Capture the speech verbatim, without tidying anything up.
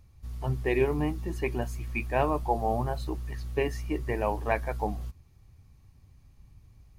Anteriormente se clasificaba como una subespecie de la urraca común.